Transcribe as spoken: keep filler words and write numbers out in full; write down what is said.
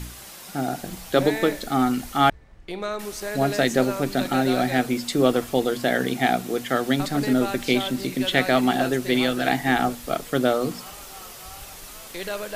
uh, double clicked on audio. Once I double clicked on audio, I have these two other folders I already have, which are ringtones and notifications. You can check out my other video that I have uh, for those.